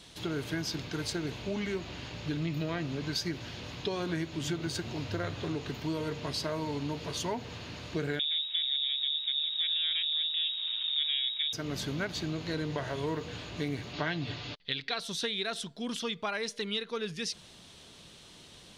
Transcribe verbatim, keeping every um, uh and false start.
de Defensa el trece de julio del mismo año, es decir, toda la ejecución de ese contrato, lo que pudo haber pasado o no pasó, pues realmente nacional, sino que era embajador en España. El caso seguirá su curso y para este miércoles diez